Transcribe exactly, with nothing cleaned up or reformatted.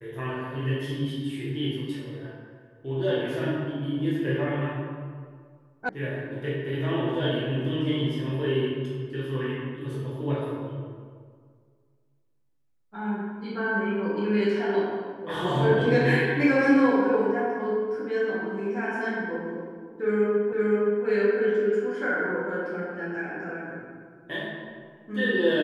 北方人应该踢雪地足球的。我不知道你上你你你是北方人吗？对啊，你北北方，我不知道你们冬天以前会就是说有有什么户外活动。啊，一般没有，因为太冷了。我就是那个那个温度，对我们家头特别冷，零下三十多度，就是就是会会这个出事儿。如果说长时间待在外面，哎，这嗯。个